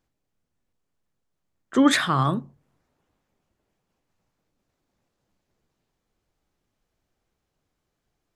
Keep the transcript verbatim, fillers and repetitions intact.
猪肠、